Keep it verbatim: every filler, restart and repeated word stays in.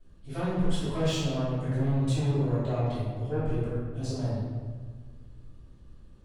He finally puts the question on agreeing to or adopting the whole paper as amended.